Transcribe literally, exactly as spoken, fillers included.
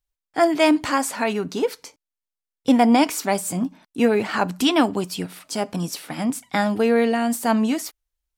and then pass her your gift? In the next lesson, you will have dinner with your Japanese friends and we will learn some useful